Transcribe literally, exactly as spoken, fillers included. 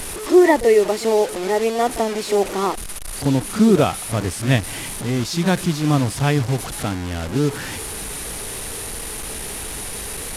クーラという場所をお選びになったんでしょうか。このクーラはですね、石垣島の最北端にある